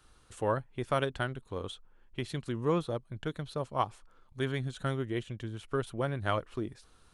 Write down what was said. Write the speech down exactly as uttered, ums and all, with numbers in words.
Before he thought it time to close, he simply rose up and took himself off, leaving his congregation to disperse when and how it pleased.